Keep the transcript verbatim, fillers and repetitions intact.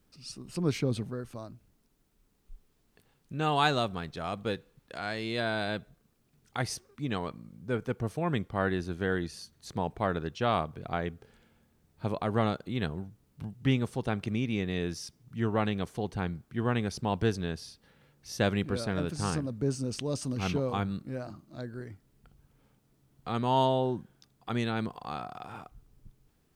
Some of the shows are very fun. No, I love my job, but I, uh, I, you know, the the performing part is a very s- small part of the job. I have, I run a, you know, being a full-time comedian is you're running a full-time, you're running a small business seventy percent yeah, of the time. Emphasis on the business, less on the I'm, show. I'm, yeah, I agree. I'm all, I mean, I'm, uh,